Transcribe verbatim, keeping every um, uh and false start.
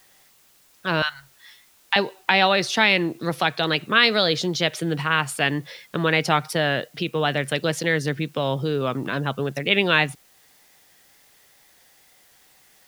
Um, I w I always try and reflect on, like, my relationships in the past and and when I talk to people, whether it's, like, listeners or people who I'm I'm helping with their dating lives